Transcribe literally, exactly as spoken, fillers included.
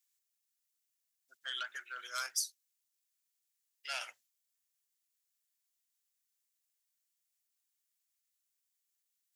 de la que en realidad es. Claro,